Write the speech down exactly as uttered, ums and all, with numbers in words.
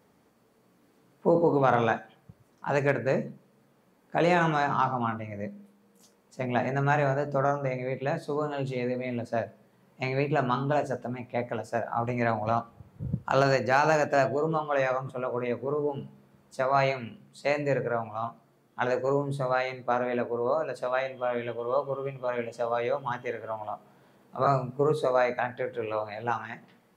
பூப்புக்கு வரலை, அதுக்கடுத்து கல்யாணம் ஆக மாட்டேங்குது. சரிங்களா? இந்த மாதிரி வந்து தொடர்ந்து எங்கள் வீட்டில் சுப நிகழ்ச்சி எதுவுமே இல்லை சார், எங்கள் வீட்டில் மங்கள சத்தமே கேட்கல சார் அப்படிங்கிறவங்களும், அல்லது ஜாதகத்தில் குருமங்கள யோகம் சொல்லக்கூடிய குருவும் செவ்வாயும் சேர்ந்து இருக்கிறவங்களும், அல்லது குருவும் செவ்வாயின் பார்வையில் குருவோ இல்லை செவ்வாயின் பார்வையில் குருவோ குருவின் பார்வையில் செவ்வாயோ மாற்றி இருக்கிறவங்களும், அப்போ குரு செவ்வாய் கனெக்டிவிட்டி உள்ளவங்க எல்லாமே